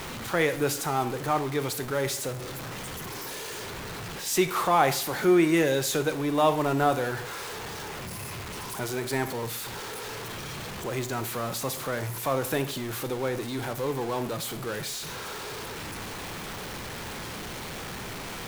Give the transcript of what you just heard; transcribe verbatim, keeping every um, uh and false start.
pray at this time that God would give us the grace to see Christ for who he is so that we love one another as an example of what he's done for us. Let's pray. Father, thank you for the way that you have overwhelmed us with grace.